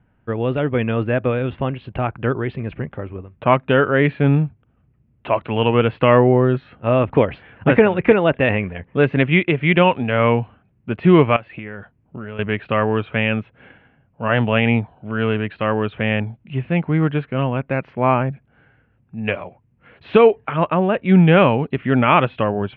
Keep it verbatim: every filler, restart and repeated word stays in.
It was. Everybody knows that, but it was fun just to talk dirt racing and sprint cars with him. Talk dirt racing. Talked a little bit of Star Wars. Uh, of course. Listen, I couldn't, I couldn't let that hang there. Listen, if you if you don't know, the two of us here, really big Star Wars fans. Ryan Blaney, really big Star Wars fan. You think we were just going to let that slide? No. So I'll, I'll let you know, if you're not a Star Wars